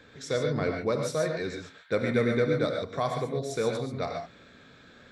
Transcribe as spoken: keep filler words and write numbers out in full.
seven. My website is w w w dot the profitable salesman dot com.